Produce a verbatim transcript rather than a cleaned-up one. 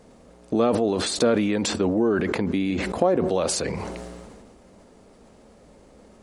level of study into the Word, it can be quite a blessing.